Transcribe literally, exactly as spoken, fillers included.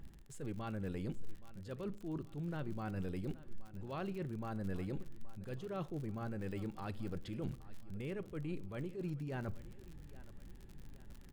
விமான நிலையம், ஜபல்பூர் தும்னா விமான நிலையம், குவாலியர் விமான நிலையம், கஜுராஹோ விமான நிலையம் ஆகியவற்றிலும் நேரப்படி வணிக ரீதியான